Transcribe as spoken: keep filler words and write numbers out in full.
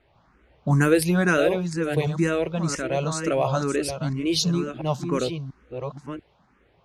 Una vez liberado, fue enviado a organizar a los trabajadores en Nizhny Nóvgorod.